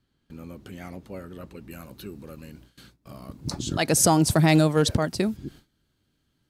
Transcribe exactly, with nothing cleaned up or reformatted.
And then the piano player, because I play piano too, but I mean... Uh, like a Songs for Hangovers part two?